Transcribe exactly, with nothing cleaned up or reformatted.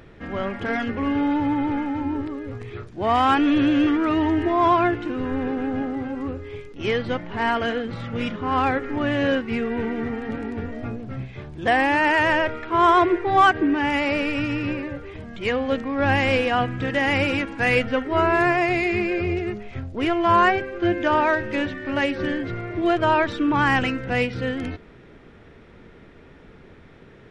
Will turn blue, one room or two is a palace, sweetheart, with you. Let come what may, till the gray of today fades away, we'll light the darkest places with our smiling faces.